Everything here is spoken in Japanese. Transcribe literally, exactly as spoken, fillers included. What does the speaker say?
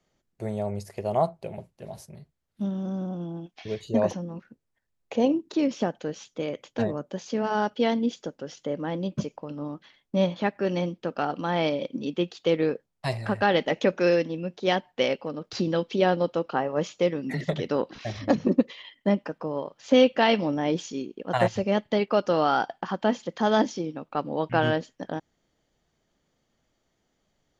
分野を見つけたなって思ってますね。うーん。すごいなん幸せ。かその研究者として、例えばはい。私はピアニストとして毎日このね、ひゃくねんとか前にできてるはいはいはい。書かれた曲に向き合って、この木のピアノと会話してるんですけど、はいはい。なんかこう、正解もないし、はい。私がやってることは果たして正しいのかもわうんうん。からんし、